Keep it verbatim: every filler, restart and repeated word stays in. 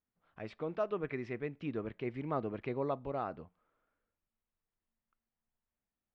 Hai scontato perché ti sei pentito, perché hai firmato, perché hai collaborato.